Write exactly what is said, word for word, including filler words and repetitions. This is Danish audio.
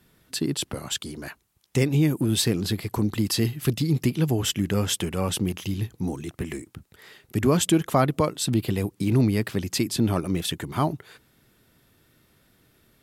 til et spørgeskema. Den her udsendelse kan kun blive til, fordi en del af vores lyttere støtter os med et lille månedligt beløb. Vil du også støtte Kvartibold, så vi kan lave endnu mere kvalitetsindhold om F C København,